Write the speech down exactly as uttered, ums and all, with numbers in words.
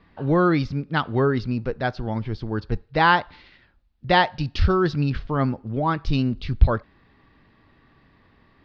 worries, not worries me, but that's the wrong choice of words, but that that deters me from wanting to part.